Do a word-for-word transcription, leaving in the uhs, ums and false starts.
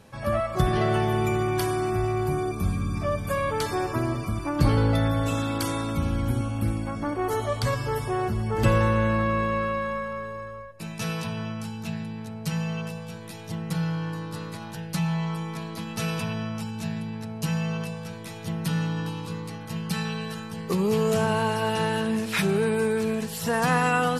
Oh, I've heard a thousand